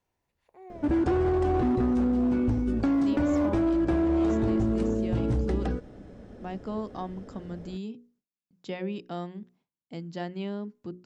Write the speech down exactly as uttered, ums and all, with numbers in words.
Names found in the nominees' list this year include Michael Olcomendy, Jerry Ng, and Janil Puthucheary.